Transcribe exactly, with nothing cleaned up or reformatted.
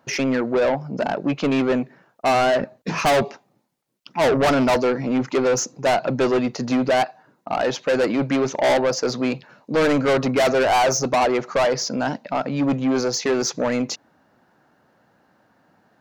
accomplishing your will, that we can even uh, help uh, one another, and you've given us that ability to do that. Uh, I just pray that you would be with all of us as we learn and grow together as the body of Christ, and that uh, you would use us here this morning to